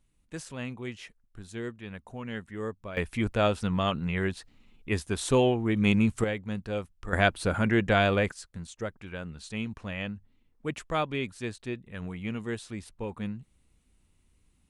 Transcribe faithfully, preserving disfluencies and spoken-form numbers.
This language, preserved in a corner of Europe by a few thousand mountaineers, is the sole remaining fragment of perhaps a hundred dialects constructed on the same plan, which probably existed and were universally spoken